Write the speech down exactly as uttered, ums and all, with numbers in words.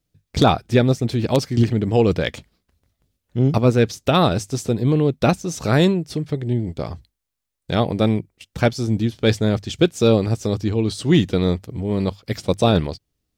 klar, die haben das natürlich ausgeglichen mit dem Holodeck. Hm. Aber selbst da ist das dann immer nur, das ist rein zum Vergnügen da. Ja, und dann treibst du es in Deep Space Nine auf die Spitze und hast dann noch die Holo Suite, wo man noch extra zahlen muss.